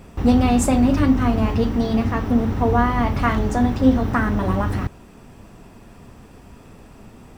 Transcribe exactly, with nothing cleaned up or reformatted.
ยังไงเซ็นให้ทันภายในอาทิตย์นี้นะคะคุณนุชเพราะว่าทางเจ้าหน้าที่เขาตามมาแล้วล่ะค่ะ